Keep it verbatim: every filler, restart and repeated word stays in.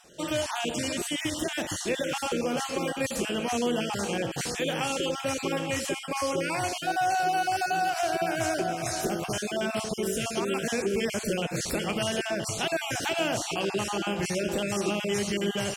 الآن ولا مجلس المولانا الآن ولا مجلس المولانا تقبل رب السماء بيته تقبل الله بيته الله يجل